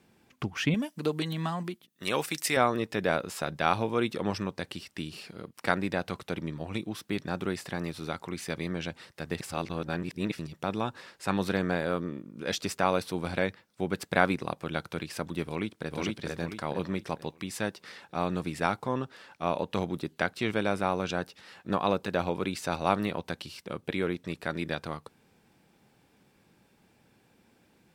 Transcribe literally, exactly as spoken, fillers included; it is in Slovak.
Tušíme, kto by ním mal byť? Neoficiálne teda sa dá hovoriť o možno takých tých kandidátoch, ktorí by mohli uspieť. Na druhej strane zo zákulisia vieme, že tá Saldo nepadla. Samozrejme, ešte stále sú v hre vôbec pravidlá, podľa ktorých sa bude voliť, pretože prezidentka odmietla podpísať nový zákon. Od toho bude taktiež veľa záležať. No ale teda hovorí sa hlavne o takých prioritných kandidátoch,